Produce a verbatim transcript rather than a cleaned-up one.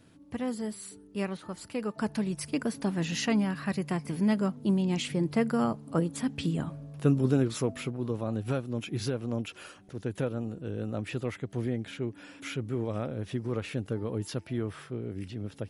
prezes Jarosławskiego Katolickiego Stowarzyszenia Charytatywnego imienia Świętego Ojca Pio. Ten budynek został przebudowany wewnątrz i zewnątrz. Tutaj teren nam się troszkę powiększył. Przybyła figura Świętego Ojca Pio, widzimy w takiej